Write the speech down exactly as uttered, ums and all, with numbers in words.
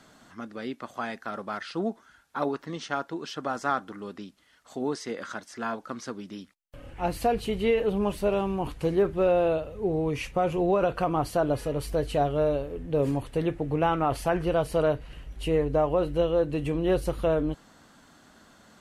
مطبعې پخوا یې کاروبار ښه و او وطني شاتو ښه بازار درلودی، خو اوس یې خرڅلاو کم سوی دی. اصل چې دی زموږ سره مختلف او شپږ اووه رقم اصل سره شته چې هغه د مختلفو ګلانو اصل دی را سره چې د غوږ د جملې څخه